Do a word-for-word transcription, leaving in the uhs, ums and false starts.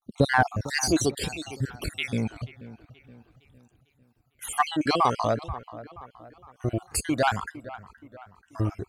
that this is a king from God to die.